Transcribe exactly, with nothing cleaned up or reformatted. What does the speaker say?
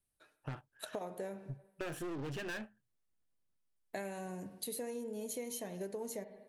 啊。好的。那是我先来。嗯，就相当于您先想一个东西，